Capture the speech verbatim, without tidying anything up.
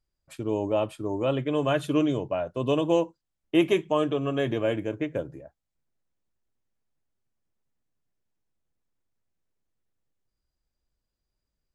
शुरू होगा, अब शुरू होगा, लेकिन वो मैच शुरू नहीं हो पाया। तो दोनों को एक एक पॉइंट उन्होंने डिवाइड करके कर दिया।